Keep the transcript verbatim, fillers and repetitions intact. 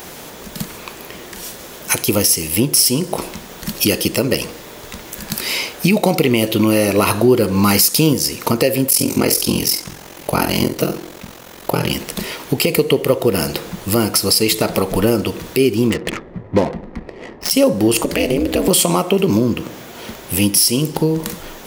Aqui vai ser vinte e cinco e aqui também. E o comprimento não é largura mais quinze? Quanto é vinte e cinco mais quinze? quarenta, quarenta. O que é que eu estou procurando? Vanx, você está procurando perímetro. Bom, se eu busco perímetro, eu vou somar todo mundo. vinte e cinco